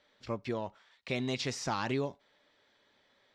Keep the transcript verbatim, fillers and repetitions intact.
proprio che è necessario.